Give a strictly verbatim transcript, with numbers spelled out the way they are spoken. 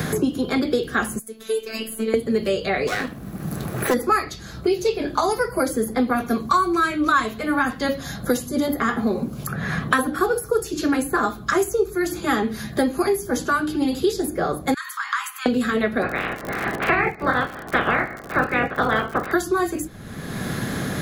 Speaking and debate classes to K through eight students in the Bay Area. Since March, we've taken all of our courses and brought them online, live, interactive for students at home. As a public school teacher myself, I've seen firsthand the importance for strong communication skills, and that's why I stand behind our program. Parents love that our programs allow for personalized experience.